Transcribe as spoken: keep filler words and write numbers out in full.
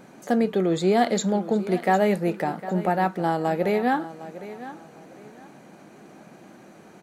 Aquesta mitologia és molt complicada i rica, comparable a la grega,